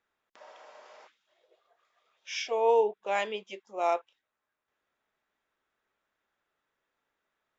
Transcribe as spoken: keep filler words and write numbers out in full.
шоу камеди клаб